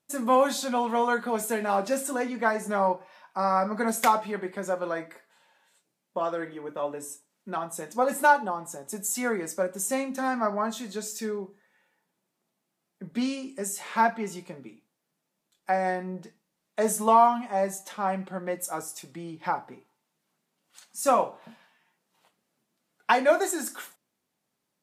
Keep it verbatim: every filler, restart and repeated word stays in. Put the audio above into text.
emotional roller coaster now. Just to let you guys know, uh, I'm gonna stop here because of like bothering you with all this nonsense. Well, it's not nonsense, it's serious, but at the same time I want you just to be as happy as you can be, and as long as time permits us to be happy. So I know this is